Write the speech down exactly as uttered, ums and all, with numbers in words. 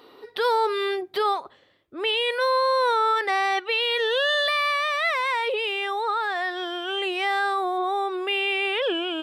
أنتم تؤمنون بالله واليوم